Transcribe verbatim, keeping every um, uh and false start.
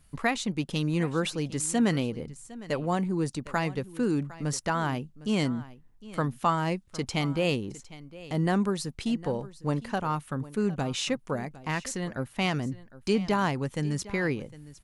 impression became universally disseminated that one who was deprived of food must die in from five to ten days, and numbers of people, when cut off from food by shipwreck, accident, or famine, did die within this period.